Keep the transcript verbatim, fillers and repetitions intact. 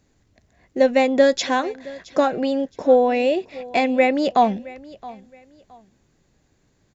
Lavender Chang Godwin Koay and Remy Ong